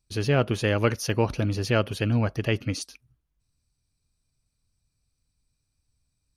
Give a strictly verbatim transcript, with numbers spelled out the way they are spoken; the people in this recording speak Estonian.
seaduse ja võrdse kohtlemise seaduse nõuete täitmist.